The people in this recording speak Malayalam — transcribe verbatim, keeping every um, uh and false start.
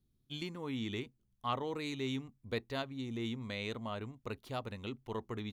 ഇല്ലിനോയിയിലെ അറോറയിലെയും ബറ്റാവിയയിലെയും മേയർമാരും പ്രഖ്യാപനങ്ങൾ പുറപ്പെടുവി